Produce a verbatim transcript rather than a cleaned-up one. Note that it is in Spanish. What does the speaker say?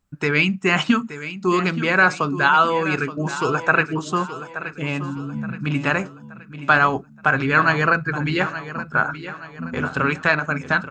durante veinte años tuvo que enviar a soldados y recursos, gastar recursos en militares para, para librar una guerra, entre comillas, contra eh, los terroristas en Afganistán.